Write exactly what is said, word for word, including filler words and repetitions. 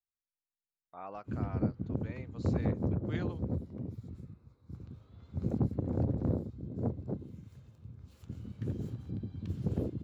Fala, cara. Tô bem, você? Tranquilo?